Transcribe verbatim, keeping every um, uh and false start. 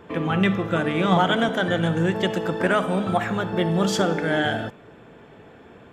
மன்னிப்புக்காரையும் மரண தண்டனை விதிச்சதுக்கு பிறகும் முஹம்மது பின் முர்சல்